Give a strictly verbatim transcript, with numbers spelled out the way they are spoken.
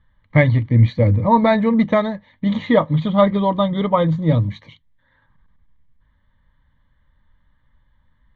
pankeklemişlerdir. Ama bence onu bir tane bir kişi yapmıştır. Herkes oradan görüp aynısını yazmıştır.